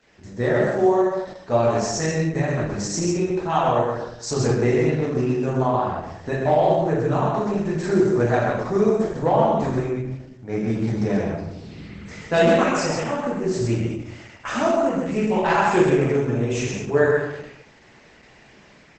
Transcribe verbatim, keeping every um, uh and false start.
Therefore, God is sending them a deceiving power so that they can believe the lie, that all who have not believed the truth but have approved wrongdoing may be condemned. Now you might say, how could this be? How could people after the illumination, where